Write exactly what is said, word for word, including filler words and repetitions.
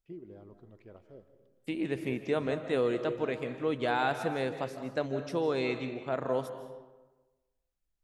a lo que uno quiera hacer. Sí, definitivamente. Ahorita, por ejemplo, ya se me facilita mucho eh, dibujar rostros